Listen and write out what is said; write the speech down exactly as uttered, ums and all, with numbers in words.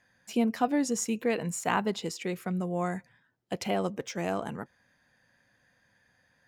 He uncovers a secret and savage history from the war, a tale of betrayal and repentance.